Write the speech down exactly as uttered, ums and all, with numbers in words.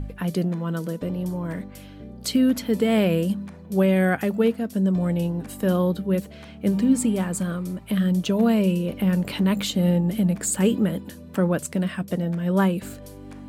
I didn't want to live anymore, to today, where I wake up in the morning filled with enthusiasm and joy and connection and excitement for what's going to happen in my life.